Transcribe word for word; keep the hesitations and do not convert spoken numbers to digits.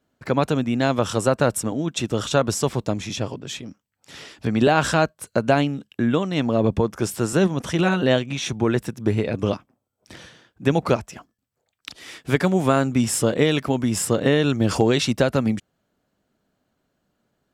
הקמת המדינה והכרזת העצמאות שהתרחשה בסוף אותם שישה חודשים. ומילה אחת עדיין לא נאמרה בפודקאסט הזה ומתחילה להרגיש בולטת בהיעדרה. דמוקרטיה. וכמובן בישראל, כמו בישראל, מאחורי שיטת הממשל,